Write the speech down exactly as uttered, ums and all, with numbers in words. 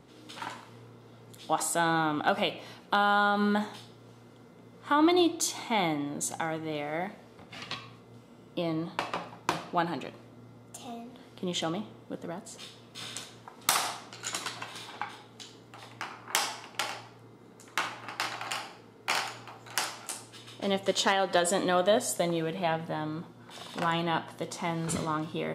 Awesome. Okay. Um, how many tens are there in one hundred? ten. Can you show me with the rats? And if the child doesn't know this, then you would have them line up the tens along here.